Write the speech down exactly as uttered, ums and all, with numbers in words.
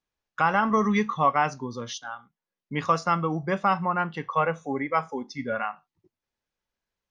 قلم رو روی کاغذ گذاشتم. میخواستم به او بفهمانم که کار فوری و فوتی دارم.